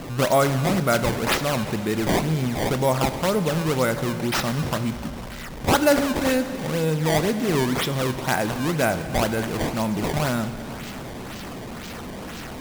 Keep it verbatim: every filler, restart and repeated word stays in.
به آیین‌های بعد از اسلام که برسیم شباهت‌ها رو با این روایت‌های گوسانی خواهید دید. قبل از اینکه وارد ریشه‌های تعزیه در بعد از اسلام بشم،